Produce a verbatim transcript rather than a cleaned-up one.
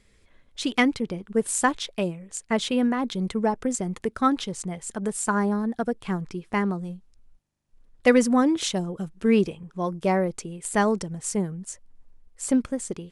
She entered it with such airs as she imagined to represent the consciousness of the scion of a county family. There is one show of breeding vulgarity seldom assumes: simplicity.